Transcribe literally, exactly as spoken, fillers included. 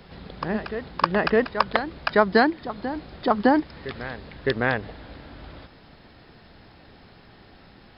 Isn't that good? Isn't that good? Job done. Job done. Job done. Job done. Good man. Good man.